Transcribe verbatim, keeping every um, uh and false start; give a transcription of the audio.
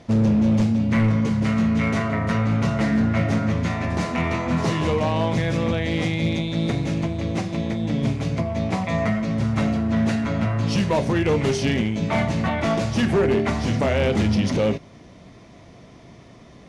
She's long and lean. She's my freedom machine. She's pretty, she's fast, and she's tough.